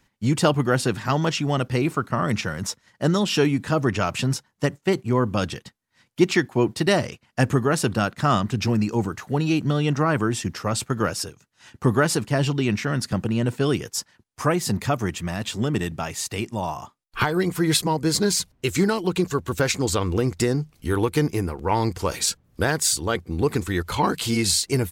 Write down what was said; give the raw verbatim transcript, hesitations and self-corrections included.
You tell Progressive how much you want to pay for car insurance, and they'll show you coverage options that fit your budget. Get your quote today at Progressive dot com to join the over twenty-eight million drivers who trust Progressive. Progressive Casualty Insurance Company and Affiliates. Price and coverage match limited by state law. Hiring for your small business? If you're not looking for professionals on LinkedIn, you're looking in the wrong place. That's like looking for your car keys in a